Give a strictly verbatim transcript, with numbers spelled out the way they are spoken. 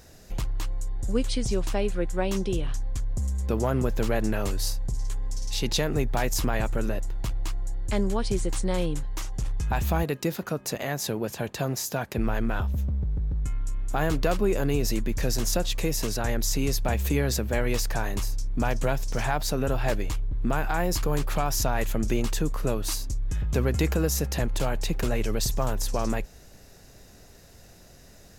Which is your favorite reindeer? The one with the red nose. She gently bites my upper lip. And what is its name? I find it difficult to answer with her tongue stuck in my mouth. I am doubly uneasy because in such cases I am seized by fears of various kinds, my breath perhaps a little heavy, my eyes going cross-eyed from being too close, the ridiculous attempt to articulate a response while my